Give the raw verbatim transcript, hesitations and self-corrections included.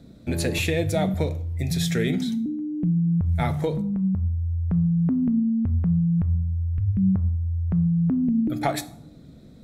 I'm going to take shades output into streams, output, and patch